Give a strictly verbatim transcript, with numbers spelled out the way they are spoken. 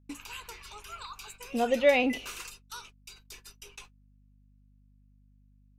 Another drink.